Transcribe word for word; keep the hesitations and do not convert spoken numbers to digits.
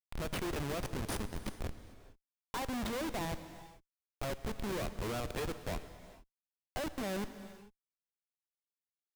Country and western singing. I'd enjoy that. I'll pick you up around eight o'clock. Okay.